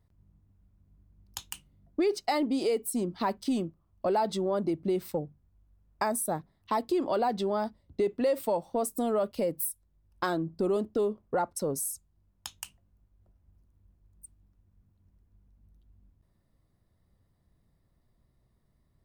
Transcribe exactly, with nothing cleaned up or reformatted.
which N B A team Hakeem Olajuwon dey play for? Answer: Hakeem Olajuwon dey play for Houston Rockets and Toronto Raptors.